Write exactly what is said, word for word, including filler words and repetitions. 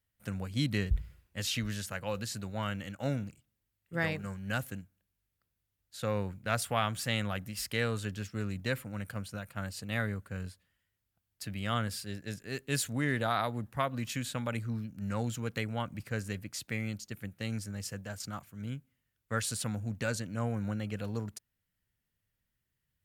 than what he did. And she was just like, oh, this is the one and only. You right. don't know nothing. So that's why I'm saying, like, these scales are just really different when it comes to that kind of scenario. Because, to be honest, it, it, it's weird. I, I would probably choose somebody who knows what they want because they've experienced different things and they said, that's not for me, versus someone who doesn't know. And when they get a little... T-